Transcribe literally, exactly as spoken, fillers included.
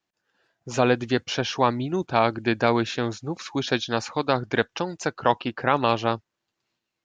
"Zaledwie przeszła minuta, gdy dały się znów słyszeć na schodach drepczące kroki kramarza."